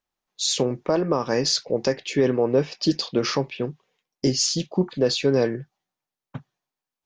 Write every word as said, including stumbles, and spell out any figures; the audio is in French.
Son palmarès compte actuellement neuf titres de champion et six coupes nationales.